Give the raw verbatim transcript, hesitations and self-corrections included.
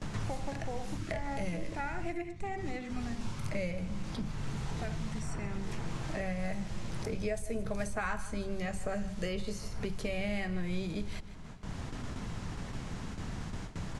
pouco a pouco pra é, tentar reverter mesmo, né? É. O que tá acontecendo. É. Tem que, assim, começar, assim, nessa, desde pequeno e...